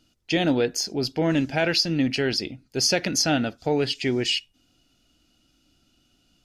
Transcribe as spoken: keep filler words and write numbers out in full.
Janowitz was born in Paterson, New Jersey, the second son of Polish Jewish.